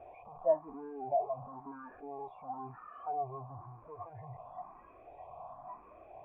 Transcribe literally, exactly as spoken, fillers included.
doesn't mean that like there's not English from hundreds of people.